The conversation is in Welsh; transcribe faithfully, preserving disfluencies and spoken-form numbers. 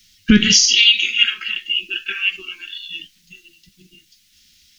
Roedd y straeon cynghanol Caerdydd mor braf o'r ymgyrchedd pan ddilyn y digwyddiad.